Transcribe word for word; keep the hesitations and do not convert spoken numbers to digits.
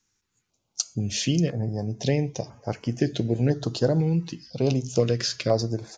Infine, negli anni trenta, l'architetto Brunetto Chiaramonti realizzò l'ex Casa del Fabbro.